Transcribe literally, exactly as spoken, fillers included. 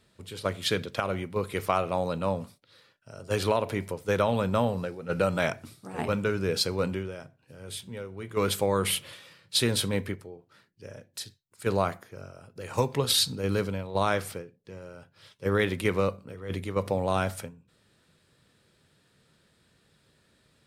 Just like you said, the title of your book, If I'd Only Known. Uh, there's a lot of people, if they'd only known, they wouldn't have done that. Right. They wouldn't do this. They wouldn't do that. As, you know, we go as far as seeing so many people that feel like uh, they're hopeless. They're living in a life that uh, they're ready to give up. They're ready to give up on life. And